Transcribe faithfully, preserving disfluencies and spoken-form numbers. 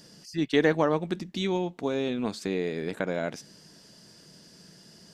Si quieres jugar más competitivo, puedes, no sé, descargar